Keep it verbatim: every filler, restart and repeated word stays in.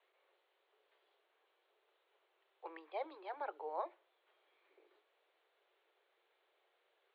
У меня меня Марго.